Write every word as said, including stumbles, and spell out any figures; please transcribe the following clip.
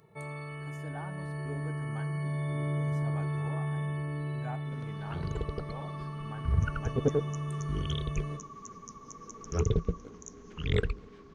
Castellanos bürgerte Mandel in El Salvador ein und gab ihm den Namen George Mandel Mancha.